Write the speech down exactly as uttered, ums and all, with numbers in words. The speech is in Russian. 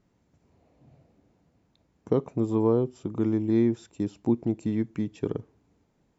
как называются галилеевские спутники юпитера